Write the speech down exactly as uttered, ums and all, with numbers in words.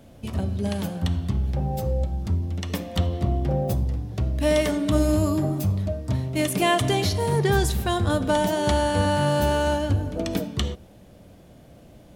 Of love, pale moon is casting shadows from above.